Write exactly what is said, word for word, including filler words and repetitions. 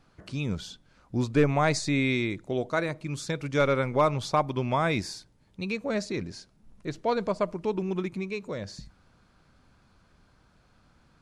os demais se colocarem aqui no centro de Araranguá no sábado mais, ninguém conhece eles. Eles podem passar por todo mundo ali que ninguém conhece.